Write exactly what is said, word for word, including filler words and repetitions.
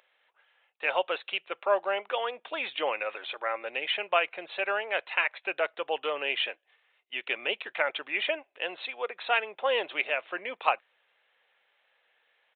To help us keep the program going, please join others around the nation by considering a tax-deductible donation. You can make your contribution and see what exciting plans we have for new podcasts.